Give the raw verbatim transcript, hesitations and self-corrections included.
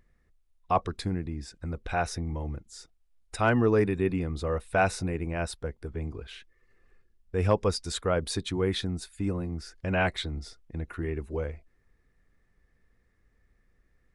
opportunities, and the passing moments. Time-related idioms are a fascinating aspect of English. They help us describe situations, feelings, and actions in a creative way.